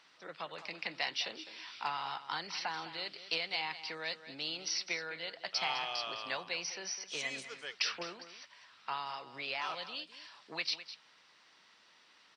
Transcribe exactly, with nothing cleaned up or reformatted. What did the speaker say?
the Republican convention, uh, unfounded, inaccurate, mean-spirited attacks with no basis in truth, uh, reality, which